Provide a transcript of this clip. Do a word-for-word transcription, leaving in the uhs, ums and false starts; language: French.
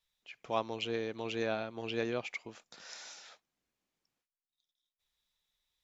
Tu pourras manger, manger, à, manger ailleurs, je trouve.